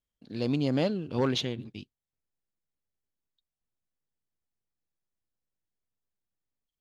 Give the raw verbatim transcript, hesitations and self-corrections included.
لامين يامال هو اللي شايل البيت.